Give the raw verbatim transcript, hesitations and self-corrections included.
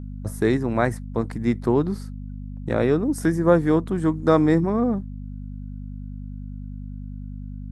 seis, o mais punk de todos. E aí eu não sei se vai vir outro jogo da mesma